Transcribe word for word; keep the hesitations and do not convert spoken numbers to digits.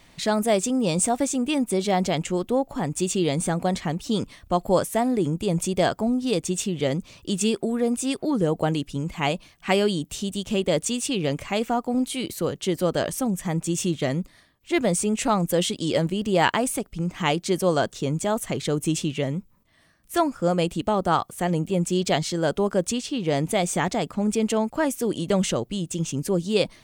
商在今年消费性电子展展出多款机器人相关产品，包括三菱电机的工业机器人，以及无人机物流管理平台，还有以 T D K 的机器人开发工具所制作的送餐机器人。日本新创则是以 NVIDIA I S A C 平台制作了甜椒采收机器人。综合媒体报道，三菱电机展示了多个机器人在狭窄空间中快速移动手臂进行作业，